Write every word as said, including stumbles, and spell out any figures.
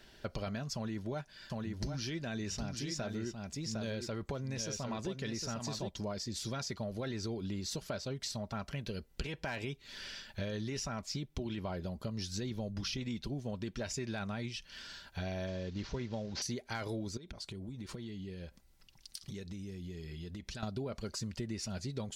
se promènent, si on les voit, si on les voit bouger dans les sentiers, ça veut, les sentiers, ça, ne, veut, ça veut pas nécessairement veut dire pas que nécessairement les sentiers sont ouverts. C'est souvent c'est qu'on voit les les surfaceurs qui sont en train de préparer euh, les sentiers pour l'hiver. Donc comme je disais, ils vont boucher des trous, vont déplacer de la neige. Euh, des fois ils vont aussi arroser parce que oui, des fois il y a, il y a Il y a des, il y a, il y a des plans d'eau à proximité des sentiers, donc